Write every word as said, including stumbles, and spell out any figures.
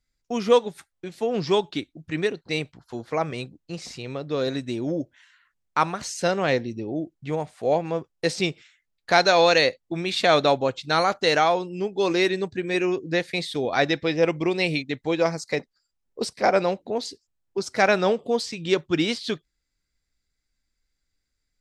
O jogo foi um jogo que o primeiro tempo foi o Flamengo em cima do L D U, amassando a L D U de uma forma, assim, cada hora é o Michel dá o bote na lateral, no goleiro e no primeiro defensor. Aí depois era o Bruno Henrique, depois o Arrascaeta. Os caras não, cons... Os cara não conseguiam, por isso